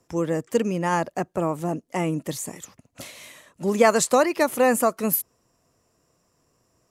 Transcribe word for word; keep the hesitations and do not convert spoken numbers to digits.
por terminar a prova em terceiro. Goleada histórica, a França alcançou